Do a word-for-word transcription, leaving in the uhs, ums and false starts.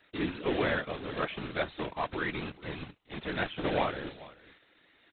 is aware of the Russian vessel operating in international waters.